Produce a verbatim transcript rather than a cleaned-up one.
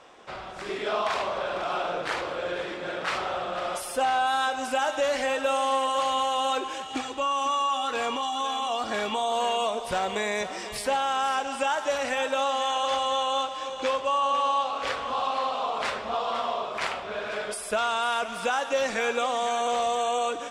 سر زده هلال دوباره ماه ماتمه، سر زده هلال دوباره ماه ماتمه، سر زده هلال